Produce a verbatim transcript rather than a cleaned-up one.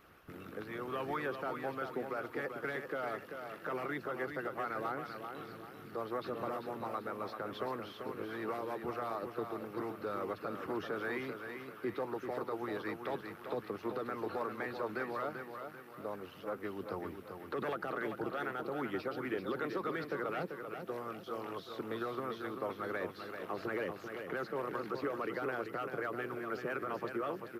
És a dir, avui ha estat molt més complet. Crec que, que la rifa aquesta que fan abans doncs va separar molt malament les cançons. És a dir, va, va posar tot un grup de bastant fluixes ahir i tot lo fort avui, és a dir, tot, tot, absolutament lo fort, menys el Débora, doncs ha caigut avui. Tota la càrrega important ha anat avui, i això és evident. La cançó que més t'ha agradat? Doncs els millors han sigut els Negrets. Els Negrets. Creus que la representació americana ha estat realment un encert en el festival?